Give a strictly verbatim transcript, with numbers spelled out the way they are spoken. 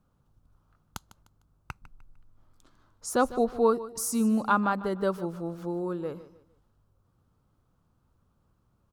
Seƒoƒo si ŋu amadede vovovowo le.